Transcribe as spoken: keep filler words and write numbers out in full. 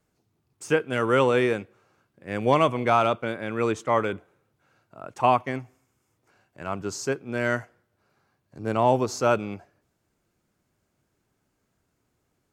sitting there really, and, and one of them got up and, and really started uh, talking, and I'm just sitting there, and then all of a sudden,